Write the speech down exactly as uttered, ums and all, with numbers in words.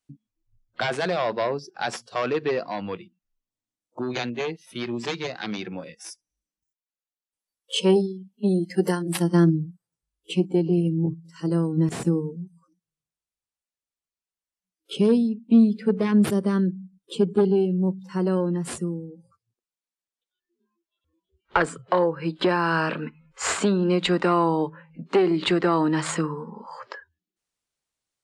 غزل آواز از طالب آملی. گوینده فیروزه امیرمعز. کی بی تو دم زدم که دل مبتلا نسوخت، کی بی تو دم زدم که دل مبتلا نسوخت. از آه گرم سینه جدا دل جدا نسوخت،